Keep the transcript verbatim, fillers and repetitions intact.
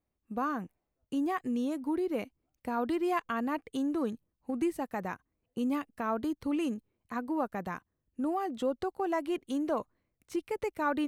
ᱵᱟᱝ, ᱤᱧᱟᱹᱜ ᱱᱤᱭᱟᱹ ᱜᱷᱩᱲᱤ ᱨᱮ ᱠᱟᱹᱣᱰᱤ ᱨᱮᱭᱟᱜ ᱟᱱᱟᱴ ᱤᱧ ᱫᱩᱧ ᱦᱩᱫᱤᱥ ᱟᱠᱟᱫᱟ ᱤᱧᱟᱹᱜ ᱠᱟᱹᱣᱰᱤ ᱛᱷᱩᱞᱤᱧ ᱟᱹᱜᱩ ᱟᱠᱟᱫᱟ ᱾ ᱱᱚᱶᱟ ᱡᱚᱛᱚ ᱠᱚ ᱞᱟᱹᱜᱤᱫ ᱤᱧ ᱫᱚ ᱪᱤᱠᱟᱹᱛᱮ ᱠᱟᱹᱣᱰᱤᱧ